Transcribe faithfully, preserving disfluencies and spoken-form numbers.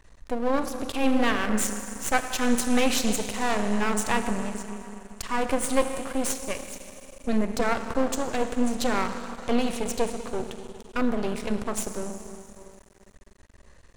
The wolves became lambs, such transformations occur in last agonies. Tigers lick the crucifix. When the dark portal opens ajar, belief is difficult, unbelief impossible.